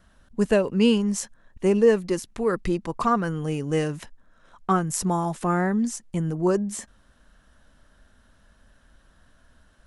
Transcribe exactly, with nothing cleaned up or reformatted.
Without means, they lived as poor people commonly live, on small farms in the woods.